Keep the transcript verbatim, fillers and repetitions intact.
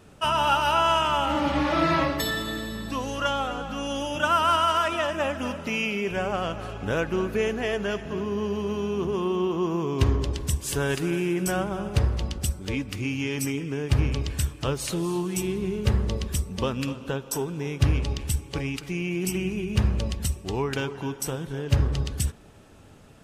ದೂರ ದೂರ ಎರಡು ತೀರ ನಡುವೆ ನೆನಪು ಸರಿನಾ ವಿಧಿಯೇ ನಿನಗೆ ಅಸೂಯೆ ಬಂತ ಕೊನೆಗೆ ಪ್ರೀತಿಲಿ ಒಡಕು ತರಲು